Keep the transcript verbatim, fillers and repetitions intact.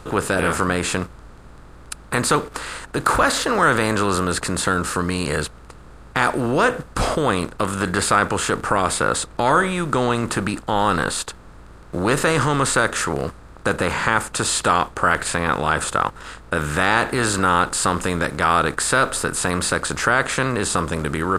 with that yeah. information. And so the question where evangelism is concerned for me is, at what point of the discipleship process are you going to be honest with a homosexual that they have to stop practicing that lifestyle? That that is not something that God accepts, that same-sex attraction is something to be